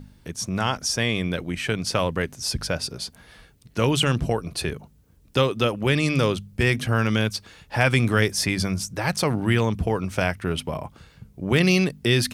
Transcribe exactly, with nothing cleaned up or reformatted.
It's not saying that we shouldn't celebrate the successes. Those are important too. The, the winning those big tournaments, having great seasons, that's a real important factor as well. Winning is